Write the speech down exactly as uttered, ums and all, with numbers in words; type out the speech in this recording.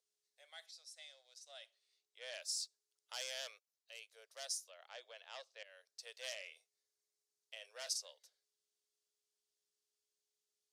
And Microsoft saying it was like, yes, I am a good wrestler. I went out there today and wrestled.